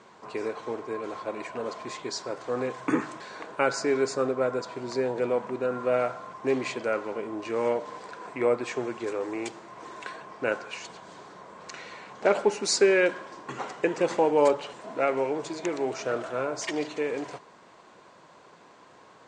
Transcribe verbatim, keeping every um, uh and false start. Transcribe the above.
گره خورده. بالاخره ایشون هم از پیشکسوتان عرصه رسانه بعد از پیروزی انقلاب بودن و نمیشه در واقع اینجا یادشون رو گرامی نداشت. در خصوص انتخابات در واقع اون چیزی که روشن هست اینه که انتخابات